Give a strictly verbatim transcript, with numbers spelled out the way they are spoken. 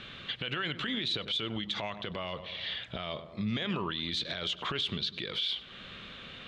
Now, during the previous episode, we talked about uh, memories as Christmas gifts.